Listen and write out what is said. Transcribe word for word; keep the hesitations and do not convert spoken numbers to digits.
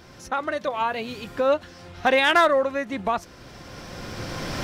सामने तो आ रही एक हरियाणा रोडवेज की बस